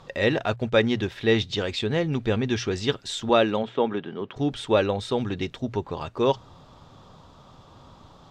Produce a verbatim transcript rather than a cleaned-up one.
Elle, accompagnée de flèches directionnelles, nous permet de choisir soit l'ensemble de nos troupes, soit l'ensemble des troupes au corps à corps.